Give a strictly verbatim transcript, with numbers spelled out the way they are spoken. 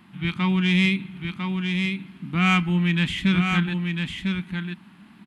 بقوله بقوله باب من الشرك باب من الشرك